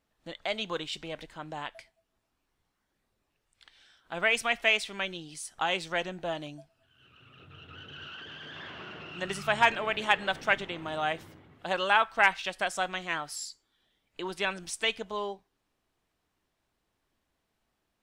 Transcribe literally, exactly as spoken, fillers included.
then anybody should be able to come back. I raised my face from my knees, eyes red and burning. And then, as if I hadn't already had enough tragedy in my life, I heard a loud crash just outside my house. It was the unmistakable